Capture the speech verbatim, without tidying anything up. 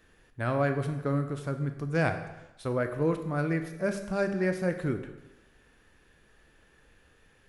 Now I wasn't going to submit to that, so I closed my lips as tightly as I could.